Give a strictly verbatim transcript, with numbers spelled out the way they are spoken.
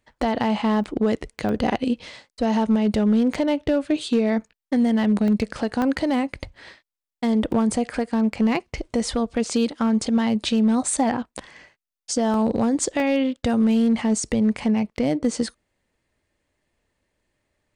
that I have with GoDaddy. So I have my domain connect over here, and then I'm going to click on connect. And once I click on connect, this will proceed onto my Gmail setup. So once our domain has been connected, this is